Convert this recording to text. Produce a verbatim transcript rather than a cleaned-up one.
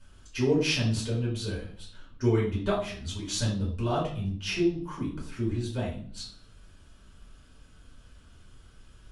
George Shenstone observes, drawing deductions which send the blood in chill creep through his veins.